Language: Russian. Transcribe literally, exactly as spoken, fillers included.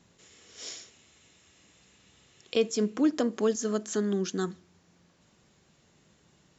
этим пультом пользоваться нужно